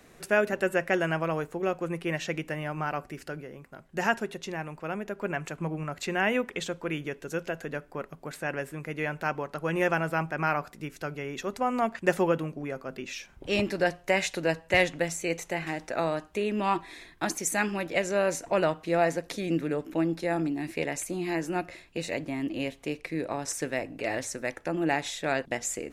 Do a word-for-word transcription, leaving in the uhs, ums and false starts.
fel, hogy hát ezzel kellene valahogy foglalkozni, kéne segíteni a már aktív tagjainknak. De hát, hogyha csinálunk valamit, akkor nem csak magunknak csináljuk, és akkor így jött az ötlet, hogy akkor, akkor szervezzünk egy olyan tábort, ahol nyilván az Ampe már aktív tagjai is ott vannak, de fogadunk újakat is. Én tudat, test, tudat, testbeszéd tehát a téma. Azt hiszem, hogy ez az alapja, ez a kiinduló pontja mindenféle színháznak, és egyenértékű a szöveggel, szövegtanulással beszéd.